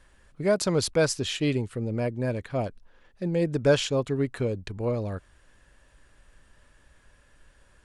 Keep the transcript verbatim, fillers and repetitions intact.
We got some asbestos sheeting from the magnetic hut and made the best shelter we could to boil our